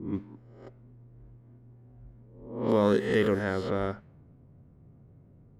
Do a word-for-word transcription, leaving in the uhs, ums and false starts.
Well, they don't have, uh...